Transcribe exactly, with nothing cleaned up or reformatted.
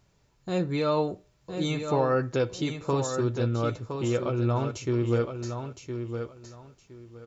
I will inform the people should not be alone to vote.